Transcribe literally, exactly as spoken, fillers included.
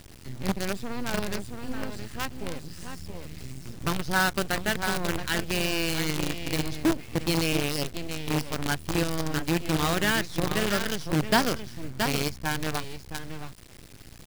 entre los ordenadores y los hackers. Vamos a contactar con alguien de Moscú que tiene información de última hora sobre los resultados de esta nueva